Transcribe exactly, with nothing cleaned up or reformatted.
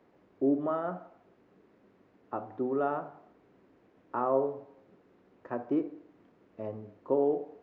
Umar Abdullah Al Khatib and Goh